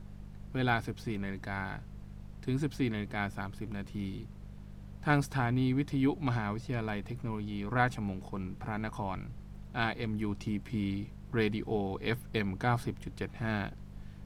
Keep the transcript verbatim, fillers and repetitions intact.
เวลา สิบสี่นาฬิกา ถึง สิบสี่นาฬิกาสามสิบนาที ทางสถานีวิทยุมหาวิทยาลัยเทคโนโลยีราชมงคลพระนคร อาร์ เอ็ม ยู ที พี Radio เอฟ เอ็ม เก้าสิบจุดเจ็ดห้า